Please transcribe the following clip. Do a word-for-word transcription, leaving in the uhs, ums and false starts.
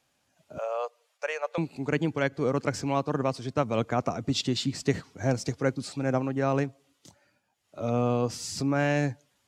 Tady na tom konkrétním projektu Euro Truck Simulator dva, což je ta velká, ta epičtější z těch her, z těch projektů, co jsme nedávno dělali, jsme